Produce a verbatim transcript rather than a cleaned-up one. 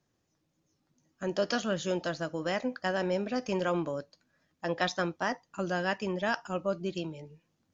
En totes les juntes de govern cada membre tindrà un vot; en cas d'empat, el degà tindrà el vot diriment.